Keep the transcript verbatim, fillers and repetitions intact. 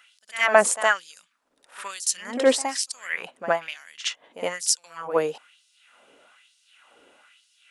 But I must tell you, for it's an interesting story, my marriage, in its own way.